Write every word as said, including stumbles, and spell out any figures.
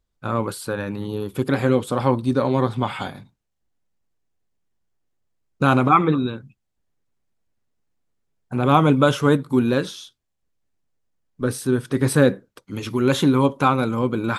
اه بس يعني فكرة حلوة بصراحة وجديدة، أول مرة أسمعها يعني. لا أنا بعمل أنا بعمل بقى شوية جلاش، بس بافتكاسات، مش جلاش اللي هو بتاعنا اللي هو باللحمة.